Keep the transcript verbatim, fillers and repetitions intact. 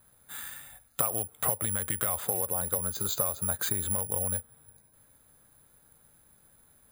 that will probably maybe be our forward line going into the start of next season, won't it?